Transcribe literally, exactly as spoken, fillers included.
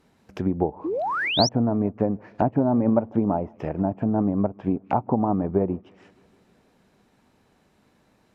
mŕtvý Boh? Na čo nám je ten, na čo nám je mŕtvý majster? Na čo nám je mŕtvý? Ako máme veriť